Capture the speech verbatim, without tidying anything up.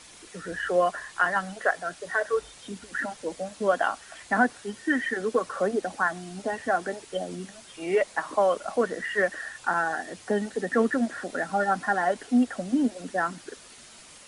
就是说啊，让您转到其他州去居住、生活、工作的。然后其次是，如果可以的话，你应该是要跟呃移民局，然后或者是呃跟这个州政府，然后让他来批同意您这样子。